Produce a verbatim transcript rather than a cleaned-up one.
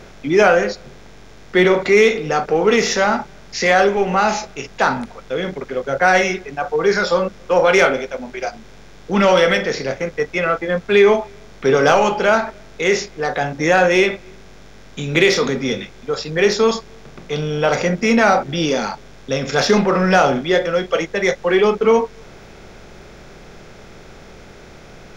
actividades, pero que la pobreza sea algo más estanco, ¿está bien? Porque lo que acá hay en la pobreza son dos variables que estamos mirando. Uno, obviamente, si la gente tiene o no tiene empleo, pero la otra es la cantidad de ingresos que tiene. Los ingresos en la Argentina, vía la inflación por un lado y vía que no hay paritarias por el otro,